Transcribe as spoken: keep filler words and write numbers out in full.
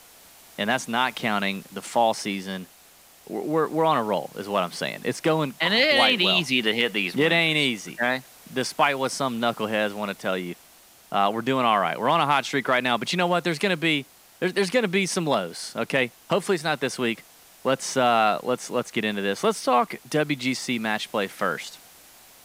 and that's not counting the fall season. We're we're on a roll, is what I'm saying. It's going and it quite ain't well. easy to hit these. It wins. ain't easy, okay? Despite what some knuckleheads want to tell you, uh, we're doing all right. We're on a hot streak right now, but you know what? There's gonna be there's there's gonna be some lows. Okay, hopefully it's not this week. Let's uh let's let's get into this. Let's talk W G C match play first.